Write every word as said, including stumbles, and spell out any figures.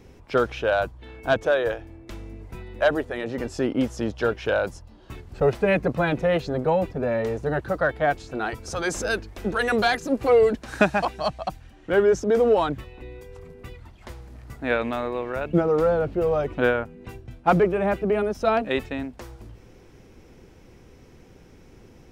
jerk shad. And I tell you, everything, as you can see, eats these jerk shads. So we're staying at the plantation. The goal today is they're gonna cook our catch tonight. So they said, bring them back some food. Maybe this will be the one. Yeah, another little red. Another red, I feel like. Yeah. How big did it have to be on this side? eighteen.